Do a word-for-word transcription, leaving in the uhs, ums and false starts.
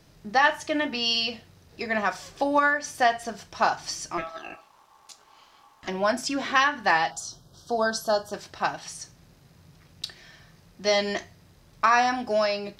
that's going to be, you're going to have four sets of puffs on there. And once you have that four sets of puffs, then I am going